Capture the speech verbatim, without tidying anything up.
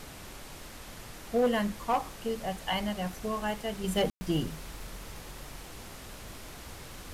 Roland Koch gilt als einer der Vorreiter dieser Idee.